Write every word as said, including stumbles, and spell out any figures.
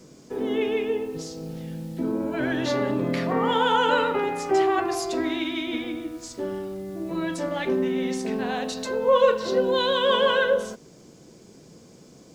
Persian carpets, tapestries, words like these can't do just.